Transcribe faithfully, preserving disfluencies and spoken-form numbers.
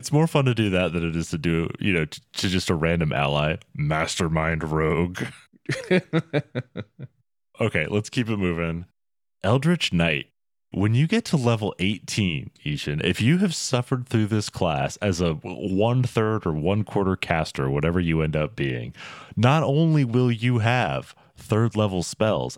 It's more fun to do that than it is to do, you know, to, to just a random ally. Mastermind rogue. Okay, let's keep it moving. Eldritch Knight. When you get to level eighteen, Ishan, if you have suffered through this class as a one-third or one-quarter caster, whatever you end up being, not only will you have third-level spells,